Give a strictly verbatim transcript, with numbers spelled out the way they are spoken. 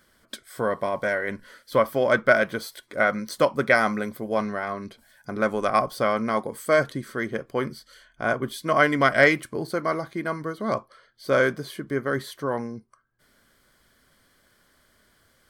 for a barbarian. So I thought I'd better just um, stop the gambling for one round and level that up. So I've now got thirty-three hit points, uh, which is not only my age, but also my lucky number as well. So this should be a very strong